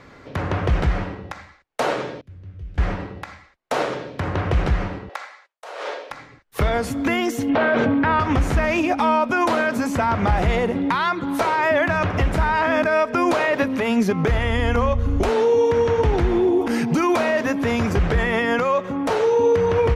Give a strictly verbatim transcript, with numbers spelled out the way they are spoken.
First things first, I'ma say all the words inside my head. I'm fired up and tired of the way that things have been. Oh, ooh, the way that things have been. Oh, ooh.